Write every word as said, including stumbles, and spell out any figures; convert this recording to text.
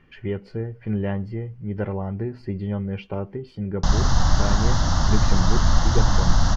Швеция, Финляндия, Нидерланды, Соединенные Штаты, Сингапур, Дания, Люксембург и Гонконг.